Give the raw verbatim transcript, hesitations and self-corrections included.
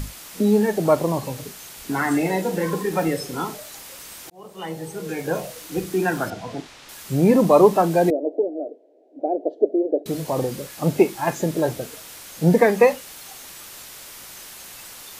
ఈయనైతే butter note నా నేనైతే బ్రెడ్ ప్రిఫర్ చేస్తున్నా. Four slices bread with peanut butter. Okay, మీరు బరువు తగ్గాలి అనుకో ఉన్నారు, దాని ఫస్ట్ పీస్ తెచ్చుకుని పడదు, అంతే, యాజ్ సింపుల్ యాజ్ దట్. ఎందుకంటే